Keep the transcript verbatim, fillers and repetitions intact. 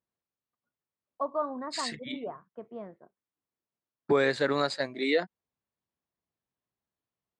O con una Sí, sangría, ¿qué piensas? puede ser una sangría.